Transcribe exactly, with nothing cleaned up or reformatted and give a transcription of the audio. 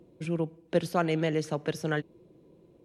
jurul persoanei mele sau personalității.